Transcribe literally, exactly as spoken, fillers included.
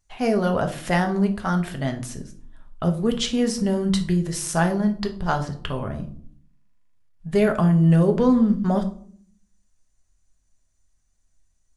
halo of family confidences, of which he is known to be the silent depository. There are noble mo